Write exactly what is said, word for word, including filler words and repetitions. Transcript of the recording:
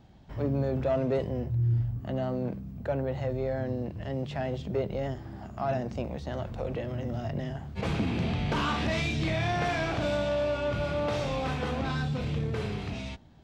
We've moved on a bit and, and um, gotten a bit heavier and, and changed a bit, yeah. I don't think we sound like Pearl Jam or anything like that now. I hate you.